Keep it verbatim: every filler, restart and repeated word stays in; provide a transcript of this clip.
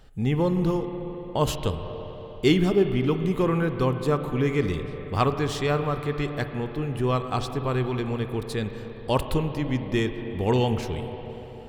নিবন্ধ অষ্টম। এইভাবে বিলগ্নিকরণের দরজা খুলে গেলে ভারতের শেয়ার মার্কেটে এক নতুন জোয়ার আসতে পারে বলে মনে করছেন অর্থনীতিবিদদের বড় অংশই।